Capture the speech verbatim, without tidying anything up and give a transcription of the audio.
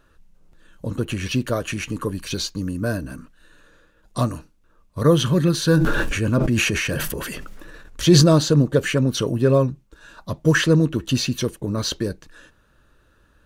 On totiž říká číšníkovi křestním jménem. Ano, rozhodl se, že napíše šéfovi. Přizná se mu ke všemu, co udělal, a pošle mu tu tisícovku nazpět.